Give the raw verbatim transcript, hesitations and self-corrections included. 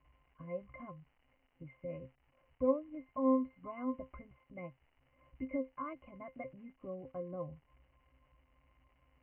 "I am come," he said, throwing his arms round the prince's neck, "because I cannot let you go alone.